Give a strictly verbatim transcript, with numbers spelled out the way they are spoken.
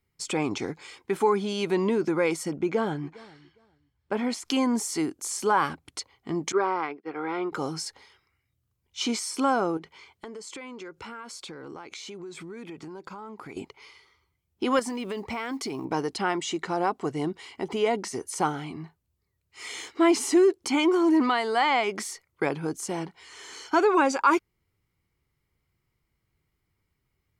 stranger, before he even knew the race had begun. But her skin suit slapped and dragged at her ankles. She slowed, and the stranger passed her like she was rooted in the concrete. He wasn't even panting by the time she caught up with him at the exit sign. "My suit tangled in my legs," Red Hood said. "Otherwise I..."